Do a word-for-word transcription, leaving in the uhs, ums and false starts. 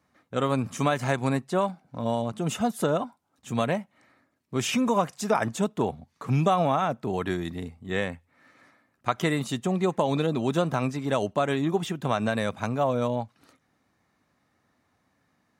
여러분 주말 잘 보냈죠? 어, 좀 쉬었어요? 주말에? 뭐 쉰 것 같지도 않죠 또. 금방 와 또 월요일이. 예. 박혜림 씨, 쫑디 오빠 오늘은 오전 당직이라 오빠를 일곱 시부터 만나네요. 반가워요.